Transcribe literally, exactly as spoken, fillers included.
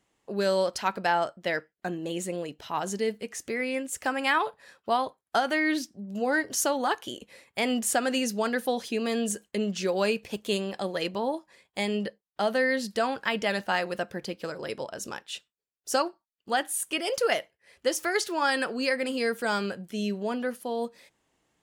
will talk about their amazingly positive experience coming out, while others weren't so lucky. And some of these wonderful humans enjoy picking a label, and others don't identify with a particular label as much. So let's get into it. This first one, we are going to hear from the wonderful